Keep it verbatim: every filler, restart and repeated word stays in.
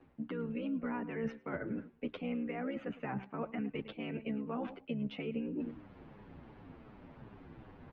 The Wynn brothers firm became very successful and became involved in trading.